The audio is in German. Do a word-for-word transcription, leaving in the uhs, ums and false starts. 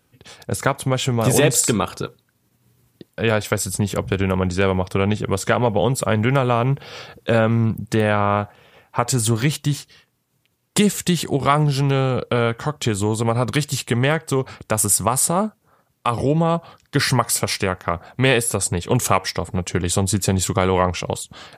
Es gab zum Beispiel mal... Die uns, selbstgemachte. Ja, ich weiß jetzt nicht, ob der Dönermann die selber macht oder nicht, aber es gab mal bei uns einen Dönerladen, ähm, der hatte so richtig giftig orangene äh, Cocktailsoße. Man hat richtig gemerkt, so, das ist Wasser, Aroma, Geschmacksverstärker. Mehr ist das nicht. Und Farbstoff natürlich, sonst sieht's ja nicht so geil orange aus.